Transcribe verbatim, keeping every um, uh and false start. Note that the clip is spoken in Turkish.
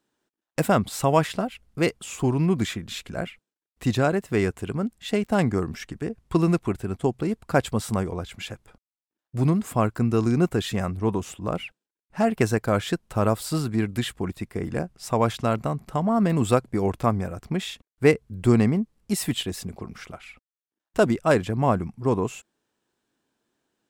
Efendim, savaşlar ve sorunlu dış ilişkiler, ticaret ve yatırımın şeytan görmüş gibi pılını pırtını toplayıp kaçmasına yol açmış hep. Bunun farkındalığını taşıyan Rodoslular, herkese karşı tarafsız bir dış politikayla savaşlardan tamamen uzak bir ortam yaratmış ve dönemin İsviçre'sini kurmuşlar. Tabii ayrıca malum Rodos,